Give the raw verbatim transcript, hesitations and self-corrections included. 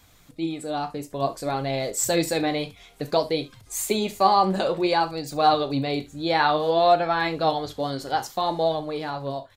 These are lapis blocks around here. It's so, so many. They've got the seed farm that we have as well that we made. Yeah, a lot of iron golem spawns. So let's farm more than we have. Or